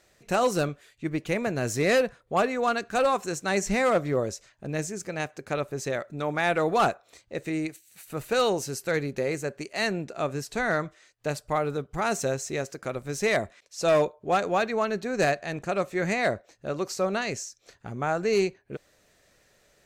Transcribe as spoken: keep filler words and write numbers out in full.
He tells him, you became a Nazir? Why do you want to cut off this nice hair of yours? A Nazir is going to have to cut off his hair no matter what. If he f- fulfills his thirty days at the end of his term, that's part of the process. He has to cut off his hair. So why why do you want to do that and cut off your hair? It looks so nice. Amar li